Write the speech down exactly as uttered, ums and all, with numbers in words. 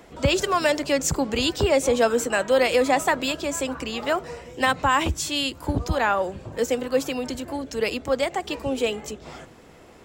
Desde o momento que eu descobri que ia ser jovem senadora, eu já sabia que ia ser incrível na parte cultural. Eu sempre gostei muito de cultura e poder estar aqui com gente